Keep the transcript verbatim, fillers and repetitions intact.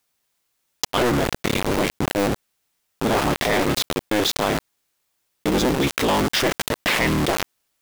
I remember being away from home without my parents for the first time. It was a week-long trip to Penda,